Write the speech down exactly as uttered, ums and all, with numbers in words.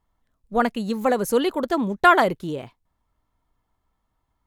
உனக்கு இவ்வளவு சொல்லிக் கொடுத்தும் முட்டாளா இருக்கியே!